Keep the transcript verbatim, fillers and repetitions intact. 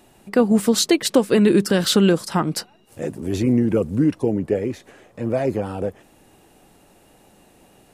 Hoeveel stikstof in de Utrechtse lucht hangt. We zien nu dat buurtcomité's en wijkraden